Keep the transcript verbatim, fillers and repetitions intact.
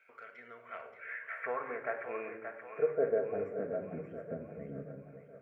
W formie takiej trochę dla Państwa bardziej przystępnej.